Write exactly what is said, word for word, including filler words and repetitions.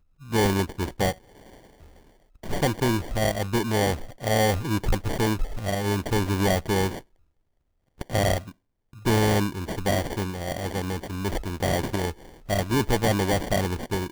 going into this, but something uh, a bit more all-encompassing uh, in terms of the outdoors. Uh, Dan and Sebastian, uh, as I mentioned, Michigan guys here, uh, grew up over on the west side of the state,